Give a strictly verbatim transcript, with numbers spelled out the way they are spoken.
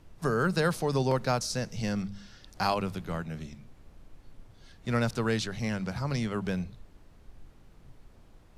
Therefore, the Lord God sent him out of the Garden of Eden. You don't have to raise your hand, but how many of you have ever been